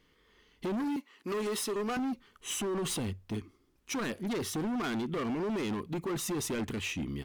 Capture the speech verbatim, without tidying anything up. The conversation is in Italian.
E noi, noi esseri umani, solo sette. Cioè gli esseri umani dormono meno di qualsiasi altra scimmia.